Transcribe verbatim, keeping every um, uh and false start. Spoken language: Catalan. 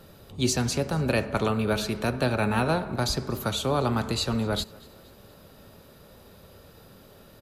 Llicenciat en Dret per la Universitat de Granada, va ser professor a la mateixa universitat.